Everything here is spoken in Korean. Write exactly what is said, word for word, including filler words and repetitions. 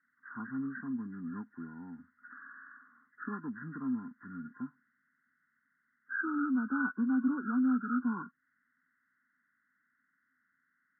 사삼일삼 번님이었고요. 틀어도 무슨 드라마 보냅니까? 수요일마다 음악으로 연애하기를 봐.